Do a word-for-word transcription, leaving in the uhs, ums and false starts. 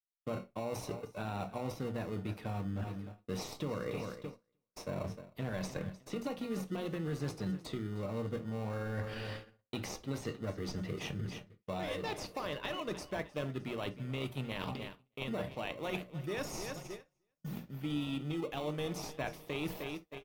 but also uh, also that would become the story. So interesting. Seems like he was might have been resistant to a little bit more explicit representation, but and that's fine. I don't expect them to be like making out in right. the play like this. The new elements that Faith